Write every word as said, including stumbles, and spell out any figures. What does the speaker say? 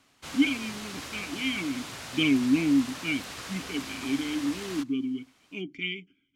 We don't even want to stop wearing the wrong. Uh, you said, it ain't wrong, Brother West. Okay,